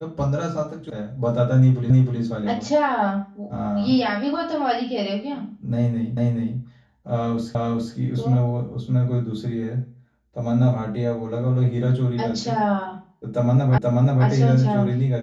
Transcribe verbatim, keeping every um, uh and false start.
तो पंद्रह साल तक जो है बताता नहीं, पुलिस नहीं, पुलिस वाले को। अच्छा, वो- ये हाँ। यामी गौतम वाली कह रहे हो क्या? नहीं नहीं नहीं नहीं। आ, उसका उसकी तो उसमें वो उसमें कोई दूसरी है। तमन्ना भाटिया, बोला वो लोग हीरा चोरी करते। अच्छा, तो तमन्ना भाट तमन्ना भाटिया अच्छा हीरा अच्छा। चोरी नहीं करती।